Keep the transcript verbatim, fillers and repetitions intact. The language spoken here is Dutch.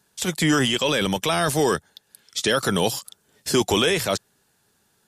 structuur hier al helemaal klaar voor. Sterker nog, veel collega's